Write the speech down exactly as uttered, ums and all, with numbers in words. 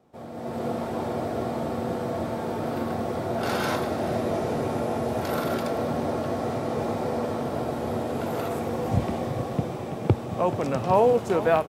Open the hole to about